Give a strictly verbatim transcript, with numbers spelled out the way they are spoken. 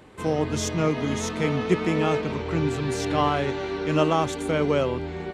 For the snow goose came dipping out of a crimson sky in a last farewell,